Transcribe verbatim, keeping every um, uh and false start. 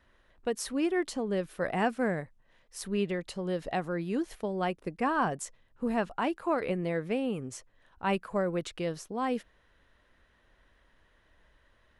But sweeter to live forever, sweeter to live ever youthful like the gods, who have ichor in their veins, ichor which gives life.